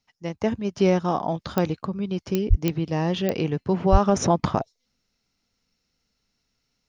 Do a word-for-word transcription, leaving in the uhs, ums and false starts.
D'intermédiaire entre les communautés des villages et le pouvoir central.